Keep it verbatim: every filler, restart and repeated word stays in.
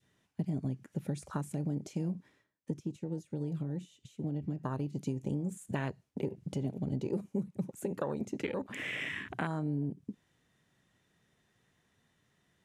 I didn't like the first class I went to. The teacher was really harsh. She wanted my body to do things that it didn't want to do. It wasn't going to do. Um,